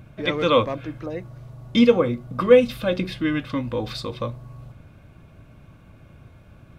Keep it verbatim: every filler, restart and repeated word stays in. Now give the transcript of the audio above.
Ik ja, er bumpy play. Either way, great fighting spirit from both so far.